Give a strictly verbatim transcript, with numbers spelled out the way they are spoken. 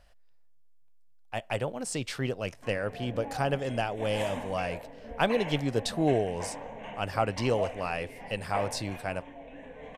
I, I don't want to say treat it like therapy, but kind of in that way of like, I'm going to give you the tools on how to deal with life and how to kind of